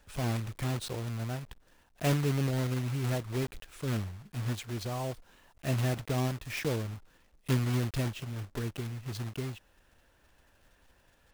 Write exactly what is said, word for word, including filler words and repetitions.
find counsel in the night, and in the morning he had waked firm in his resolve, and had gone to Shoreham in the intention of breaking his engagement.